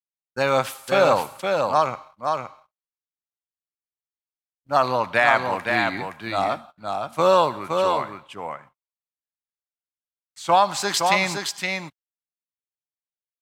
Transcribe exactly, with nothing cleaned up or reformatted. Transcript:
They were filled, they were filled. Not, not, not a little dabble, dabble, do you? No, no. Filled with filled joy. With joy. Psalm sixteen, Psalm sixteen